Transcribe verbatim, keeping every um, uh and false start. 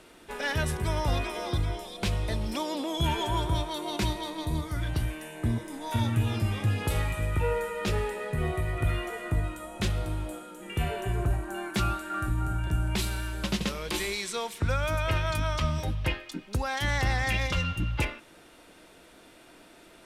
Past gone and no more, no more, no more. The days of love went